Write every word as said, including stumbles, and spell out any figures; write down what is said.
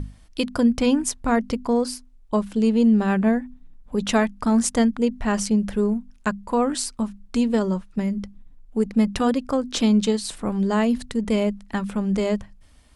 It contains particles of living matter which are constantly passing through a course of development with methodical changes from life to death and from death